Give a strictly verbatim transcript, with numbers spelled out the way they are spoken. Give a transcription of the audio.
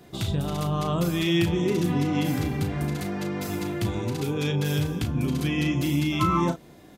ශාවිවිලි